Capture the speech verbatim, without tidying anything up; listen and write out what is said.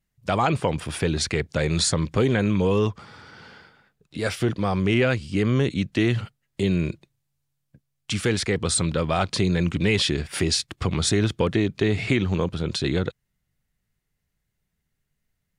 der var en form for fællesskab derinde, som på en eller anden måde, jeg følte mig mere hjemme i det, end de fællesskaber, som der var til en anden gymnasiefest på Marselisborg. Det, det er helt hundrede procent sikkert.